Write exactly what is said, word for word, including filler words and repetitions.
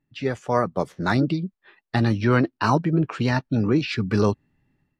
G F R above ninety, and a urine albumin-creatinine ratio below